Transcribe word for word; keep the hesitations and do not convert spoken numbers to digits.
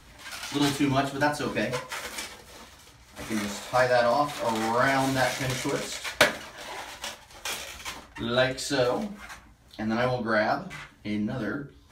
A little too much, but that's okay. I can just tie that off around that pin twist, like so. And then I will grab another